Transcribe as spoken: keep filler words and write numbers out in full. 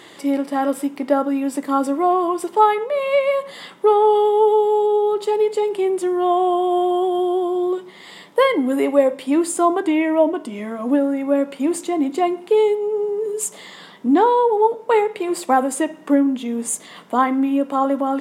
Tittle tattle secret W's the cause of Rosa, find me. Roll, Jenny Jenkins, roll. Then will he wear puce, oh my dear, oh my dear, or will he wear puce, Jenny Jenkins? No, I won't wear puce, rather sip prune juice. Find me a Polly Wolly.